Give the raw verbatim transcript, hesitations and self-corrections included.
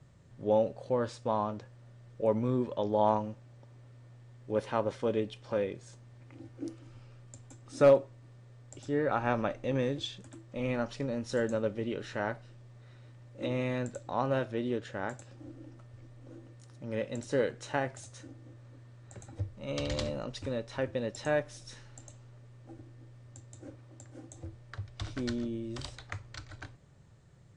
won't correspond or move along with how the footage plays. So here I have my image, and I'm just going to insert another video track, and on that video track I'm going to insert text, and I'm just going to type in a text. He's